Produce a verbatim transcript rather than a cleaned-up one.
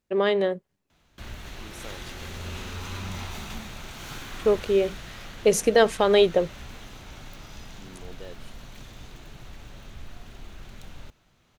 Aynen. Şimdi sana çıkarayım. Çok iyi. Eskiden fanıydım. Model.